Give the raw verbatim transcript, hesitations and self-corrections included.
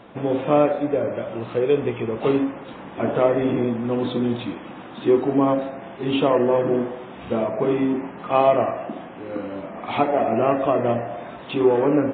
kuma fa'ida da alkhairan da ke da kwai a tarihi na musulunci, sai kuma insha Allah da akwai ƙara haɗa alaƙa da cewa wannan